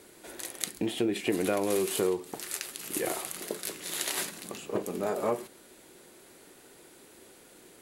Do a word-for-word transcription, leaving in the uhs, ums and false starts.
instantly stream and download. So yeah, let's open that up.